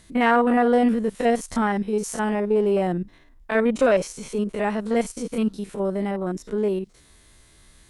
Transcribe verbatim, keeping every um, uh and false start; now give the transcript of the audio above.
Now when I learn for the first time whose son I really am, I rejoice to think that I have less to thank you for than I once believed.